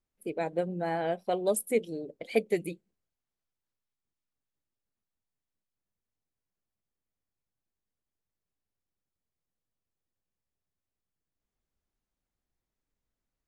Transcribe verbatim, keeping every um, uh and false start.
بعد ما خلصتي ال- الحتة دي؟